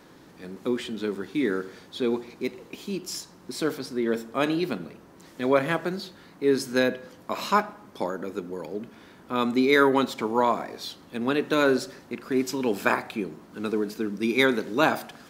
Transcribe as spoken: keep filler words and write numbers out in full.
and oceans over here. So it heats the surface of the Earth unevenly. Now what happens is that a hot part of the world, um, the air wants to rise. And when it does, it creates a little vacuum. In other words, the, the air that left